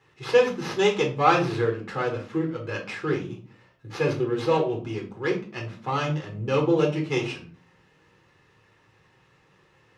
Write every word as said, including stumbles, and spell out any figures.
He says the snake advises her to try the fruit of that tree, and says the result will be a great and fine and noble education.